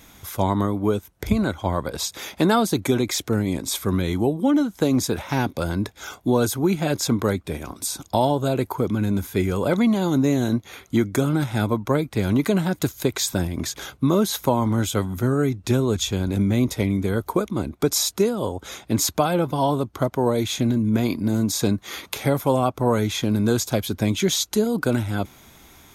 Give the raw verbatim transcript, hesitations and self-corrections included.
farmer with peanut harvest, and that was a good experience for me. Well, one of the things that happened was we had some breakdowns. All that equipment in the field, every now and then you're going to have a breakdown. You're going to have to fix things. Most farmers are very diligent in maintaining their equipment, but still, in spite of all the preparation and maintenance and careful operation and those types of things, you're still going to have